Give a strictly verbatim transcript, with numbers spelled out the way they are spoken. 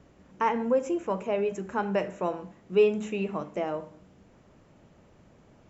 I am waiting for Carrie to come back from Rain three Hotel